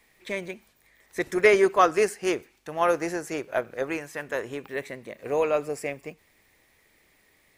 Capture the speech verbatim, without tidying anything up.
changing. So today you call this heave, tomorrow this is heave, every instant the heave direction change. Roll also same thing.